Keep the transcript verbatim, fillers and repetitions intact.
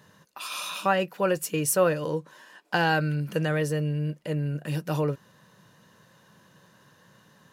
high quality soil um, than there is in, in the whole of